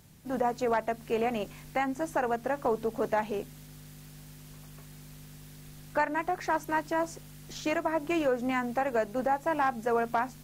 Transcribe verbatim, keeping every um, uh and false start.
दुधाचे वाटप केल्याने त्यांचं सर्वत्र कौतुक होत आहे। कर्नाटक शासनाच्या क्षीरभाग्य योजनेअंतर्गत दुधाचा लाभ जवळपास